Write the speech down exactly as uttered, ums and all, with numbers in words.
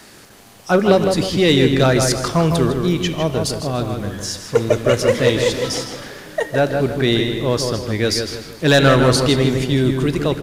I would love to hear you guys counter each other's arguments from the presentations. That would be awesome, because Eleanor was giving a few critical